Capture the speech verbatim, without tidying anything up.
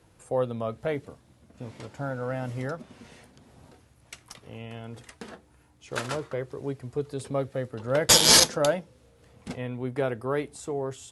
for the mug paper. So we'll turn it around here and show our mug paper. We can put this mug paper directly in the tray, and we've got a great source